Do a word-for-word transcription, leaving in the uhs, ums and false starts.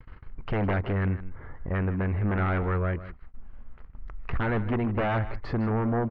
came back in, and then him and I were like kind of getting back to normal,